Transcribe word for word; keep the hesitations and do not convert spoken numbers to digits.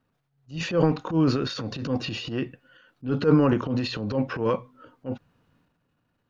Différentes causes sont identifiées, notamment les conditions d'emploi,